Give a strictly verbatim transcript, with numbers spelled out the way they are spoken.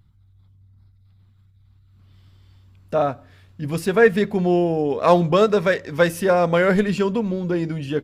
Tá. E você vai ver como a Umbanda vai, vai ser a maior religião do mundo ainda um dia.